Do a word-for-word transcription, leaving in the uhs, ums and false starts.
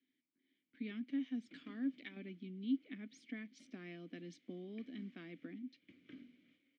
Priyanka has carved out a unique abstract style that is bold and vibrant.